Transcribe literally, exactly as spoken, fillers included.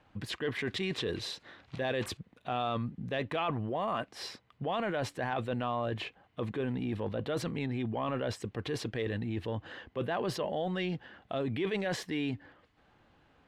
Scripture teaches that it's um, that God wants wanted us to have the knowledge of good and evil. That doesn't mean he wanted us to participate in evil, but that was the only uh, giving us the